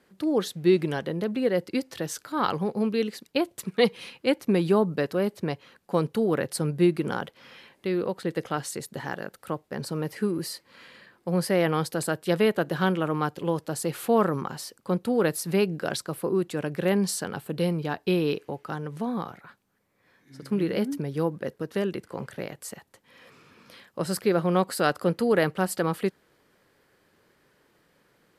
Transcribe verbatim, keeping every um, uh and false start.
kontorsbyggnaden, det blir ett yttre skal. Hon, hon blir liksom ett med, ett med jobbet och ett med kontoret som byggnad. Det är ju också lite klassiskt det här att kroppen som ett hus. Och hon säger någonstans att jag vet att det handlar om att låta sig formas. Kontorets väggar ska få utgöra gränserna för den jag är och kan vara. Så att hon blir ett med jobbet på ett väldigt konkret sätt. Och så skriver hon också att kontoret är en plats där man flyttar